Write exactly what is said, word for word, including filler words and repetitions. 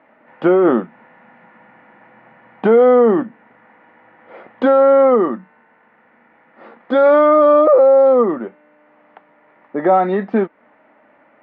Dude. Dude. Dude. Dude. The guy on YouTube.